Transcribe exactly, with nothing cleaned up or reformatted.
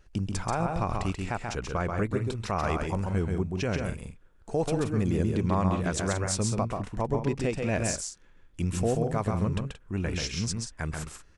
Entire party captured by brigand tribe on homeward journey. Quarter of million demanded as ransom, but would probably take less. Inform government, relations, and